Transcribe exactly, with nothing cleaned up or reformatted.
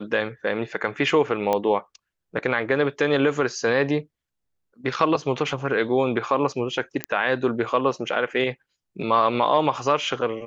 قدام، فاهمني؟ فكان في شو في الموضوع. لكن على الجانب التاني الليفر السنه دي بيخلص متوشة فرق جون، بيخلص متوشة كتير تعادل، بيخلص مش عارف ايه، ما ما اه ما خسرش غير